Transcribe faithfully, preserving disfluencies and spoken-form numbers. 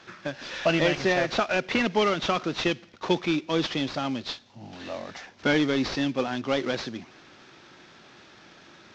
What do you it's make uh, a peanut butter and chocolate chip cookie ice cream sandwich. Oh Lord. Very, very simple and great recipe.